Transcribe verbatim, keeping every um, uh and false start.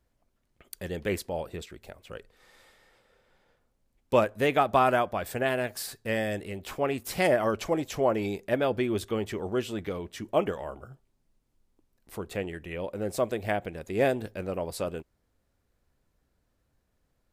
And in baseball, history counts, right? But they got bought out by Fanatics, and in twenty ten or twenty twenty, M L B was going to originally go to Under Armour for a ten-year deal, and then something happened at the end, and then all of a sudden